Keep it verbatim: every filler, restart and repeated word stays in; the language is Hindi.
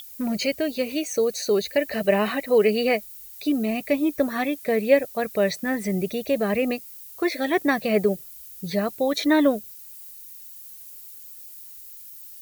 मुझे तो यही सोच-सोच कर घबराहट हो रही है कि मैं कहीं तुम्हारे करियर और पर्सनल ज़िंदगी के बारे में कुछ गलत ना कह दूँ या पूछ ना लूँ।